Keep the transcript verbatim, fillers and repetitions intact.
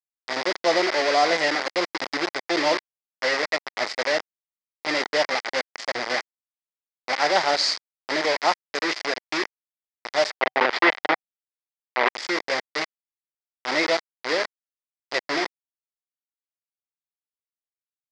dad badan oo walaalaheena dalka dibadda ku nool ay waxay xasadeen inay deeq lacag sameeyaan lacagahaas anigoo ah rishii taas oo soo gaartay aniga iyo